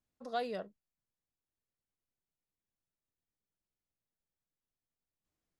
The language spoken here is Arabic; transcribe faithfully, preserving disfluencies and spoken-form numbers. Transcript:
اتغير.